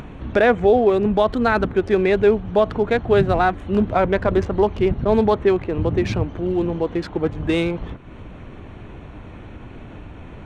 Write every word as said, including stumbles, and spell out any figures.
Pré-voo eu não boto nada, porque eu tenho medo, eu boto qualquer coisa lá, não, a minha cabeça bloqueia. Então eu não botei o que? Não botei shampoo, não botei escova de dente.